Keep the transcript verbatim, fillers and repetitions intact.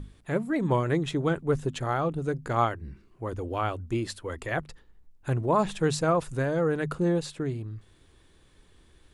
Every morning she went with the child to the garden where the wild beasts were kept, and washed herself there in a clear stream.